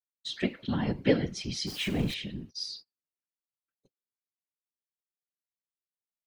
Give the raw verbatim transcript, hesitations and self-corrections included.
strict liability situations.